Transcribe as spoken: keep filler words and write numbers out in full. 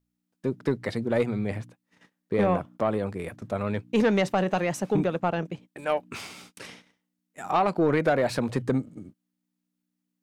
Ty- tykkäsin kyllä Ihmemiehestä pienenä paljonkin. Ja, tota, no, niin, Ihmemies vai Ritariassa, kumpi oli parempi? No, alkuun Ritariassa, mutta sitten